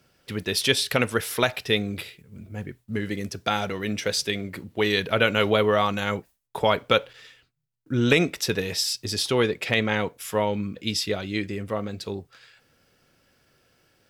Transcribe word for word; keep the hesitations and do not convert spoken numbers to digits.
with this, just kind of reflecting, maybe moving into bad or interesting, weird, I don't know where we are now quite, but linked to this is a story that came out from E C I U, the Environmental